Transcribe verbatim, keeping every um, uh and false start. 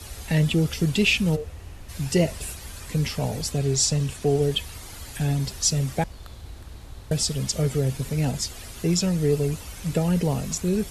and your traditional depth controls, that is send forward and send back precedence over everything else. These are really guidelines. They're the